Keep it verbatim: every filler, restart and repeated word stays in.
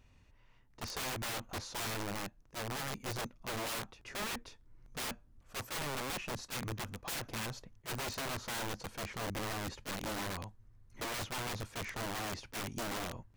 to say about a song that there really isn't a lot to it, but fulfilling the mission statement of the podcast, every single song that's officially released by E L O, and as well as officially released by E L O.